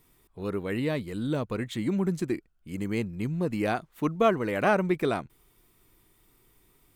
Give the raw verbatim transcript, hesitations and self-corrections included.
ஒரு வழியா எல்லா பரீட்சையும் முடிஞ்சது. இனிமே நிம்மதியா ஃபுட்பால் விளையாட ஆரம்பிக்கலாம்.